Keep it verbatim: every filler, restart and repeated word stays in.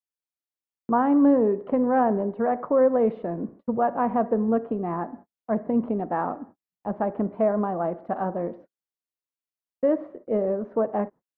My mood can run in direct correlation to what I have been looking at or thinking about as I compare my life to others. This is what